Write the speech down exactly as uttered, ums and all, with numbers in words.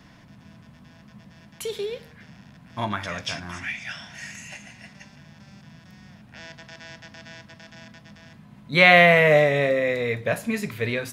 Tee. I want my hair like that now. Yay! Best music video.